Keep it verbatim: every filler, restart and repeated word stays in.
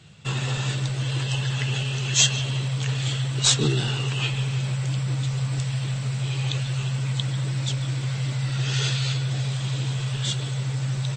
Bismillahirrahmanirrahim.